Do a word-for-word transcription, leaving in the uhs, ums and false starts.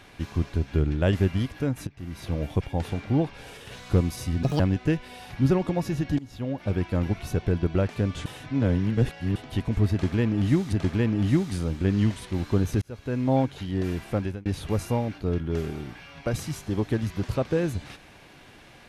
Écoute de Live Addict, cette émission reprend son cours comme si rien n'était. Nous allons commencer cette émission avec un groupe qui s'appelle The Black Country, une qui est composée de Glenn Hughes et de Glenn Hughes. Glenn Hughes que vous connaissez certainement, qui est fin des années soixante le bassiste et vocaliste de Trapeze.